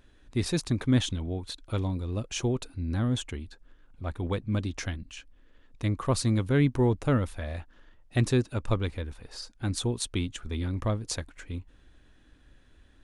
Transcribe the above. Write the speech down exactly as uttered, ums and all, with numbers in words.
The Assistant Commissioner walked along a short and narrow street, like a wet muddy trench, then crossing a very broad thoroughfare, entered a public edifice, and sought speech with a young private secretary